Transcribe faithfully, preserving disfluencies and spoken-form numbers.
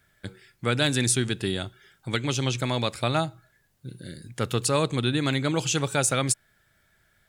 ועדיין זה ניסוי וטעייה. אבל כמו שמשק אמר בהתחלה, את התוצאות מודדים, אני גם לא חושב אחרי עשרה